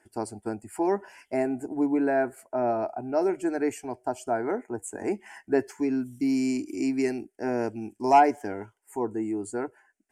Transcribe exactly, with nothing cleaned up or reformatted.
two thousand twenty-four, and we will have uh, another generation of touch diver, let's say, that will be even um, lighter for the user,